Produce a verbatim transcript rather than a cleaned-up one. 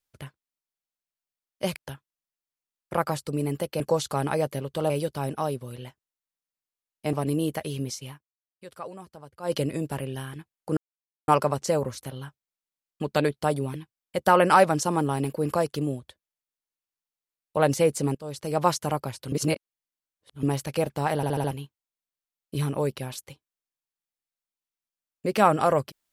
Ehkä. Rakastuminen tekee koskaan ajatellut ole jotain aivoille. En vani niitä ihmisiä, jotka unohtavat kaiken ympärillään, kun alkavat seurustella. Mutta nyt tajuan, että olen aivan samanlainen kuin kaikki muut. Olen seitsemäntoista ja vasta rakastunut ensimmäistä kertaa elämässäni. Ihan oikeasti. Mikä on aroki?